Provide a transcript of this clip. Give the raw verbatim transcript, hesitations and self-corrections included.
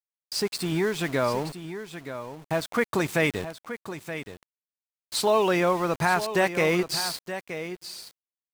sixty years ago, sixty years ago has quickly faded. Has quickly faded. Slowly over the past Slowly decades, over the past decades